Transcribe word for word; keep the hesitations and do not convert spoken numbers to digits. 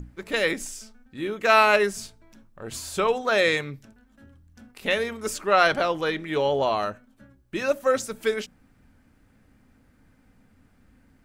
the case, you guys are so lame. Can't even describe how lame you all are. Be the first to finish.